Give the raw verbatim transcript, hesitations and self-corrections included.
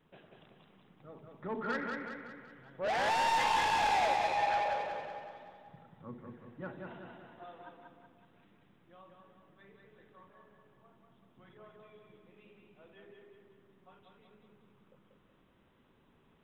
Go crazy! Okay. Yes, yes. Y'all, were y'all doing any other punch